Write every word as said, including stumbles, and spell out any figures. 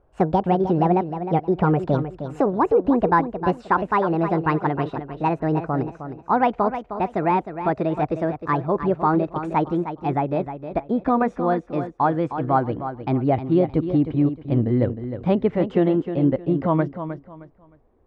So get ready to level up your e-commerce game. So what do you think about this Shopify and Amazon Prime collaboration? Let us know in the comments. Alright folks, that's a wrap for today's episode. I hope you found it exciting as I did. The e-commerce world is always evolving and we are here to keep you in the loop. Thank you for tuning in the e-commerce